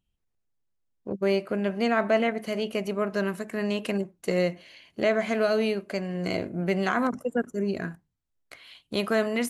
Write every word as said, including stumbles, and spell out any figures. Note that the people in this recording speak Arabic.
وكنا بنلعب بقى لعبة هريكة دي برضه، انا فاكرة ان هي كانت آه، لعبة حلوة قوي، وكان آه، بنلعبها بكذا طريقة. يعني كنا بنرسم